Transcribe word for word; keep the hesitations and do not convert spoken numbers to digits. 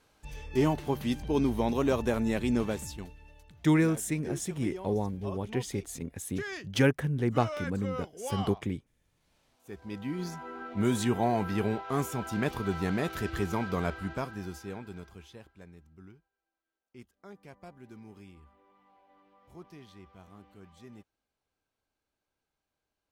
et en profitent pour nous vendre leur dernière innovation. Turelsing asigi awangba watersheding asi Jharkhand leibaki manungda sandokli. Cette méduse, mesurant environ un centimètre de diamètre et présente dans la plupart des océans de notre chère planète bleue, est incapable de mourir, protégée par un code génétique.